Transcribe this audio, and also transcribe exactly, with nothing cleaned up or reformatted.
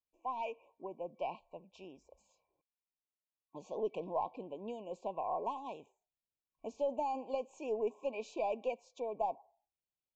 with the death of Jesus, and so we can walk in the newness of our life. And so then, let's see, we finish here. Get stirred up.